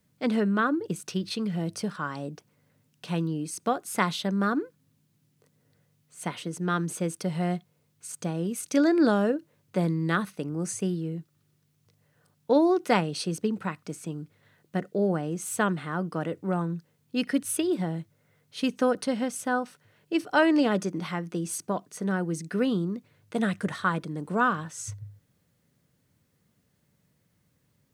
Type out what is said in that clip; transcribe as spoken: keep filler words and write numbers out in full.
and her mum is teaching her to hide. Can you spot Sasha, Mum? Sasha's mum says to her, Stay still and low, then nothing will see you. All day she's been practicing, but always somehow got it wrong. You could see her. She thought to herself, if only I didn't have these spots and I was green, then I could hide in the grass.